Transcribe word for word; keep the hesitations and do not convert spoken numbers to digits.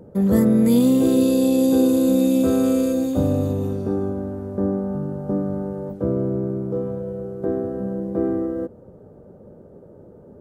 വന്നേ